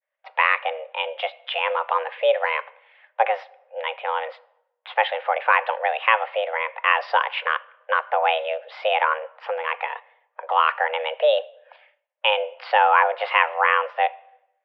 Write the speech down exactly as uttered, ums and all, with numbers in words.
back and, and just jam up on the feed ramp, because nineteen elevens, especially in forty-five, don't really have a feed ramp as such, not not the way you see it on something like a, a Glock or an M and P. And so I would just have rounds that